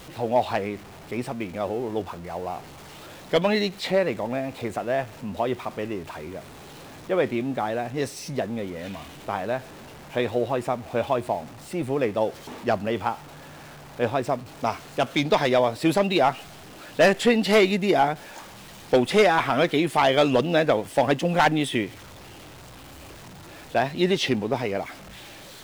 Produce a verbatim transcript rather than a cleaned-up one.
同我係幾十年嘅好老朋友啦。咁樣呢啲車嚟講咧，其實咧唔可以拍俾你哋睇嘅，因為點解咧？呢啲私隱嘅嘢啊嘛。但係咧係好開心去開放，師傅嚟到任你拍，你開心嗱。入邊都係有啊，小心啲啊！你睇穿車呢啲啊，部車啊行得幾快嘅輪咧就放喺中間呢處。嗱，呢啲全部都係嘅啦。